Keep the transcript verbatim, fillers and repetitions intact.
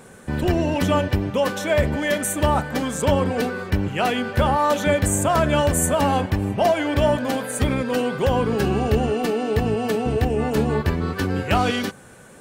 Tužan dočekujem svaku zoru, ja im kažem sanjao sam moju rodnu Crnu Goru.